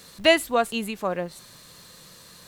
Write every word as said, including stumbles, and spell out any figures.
This was easy for us.